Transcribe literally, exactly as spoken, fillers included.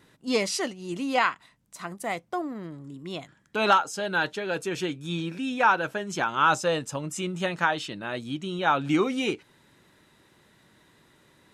也是以利亚藏在洞里面。对了，所以呢，这个就是以利亚的分享啊。所以从今天开始呢，一定要留意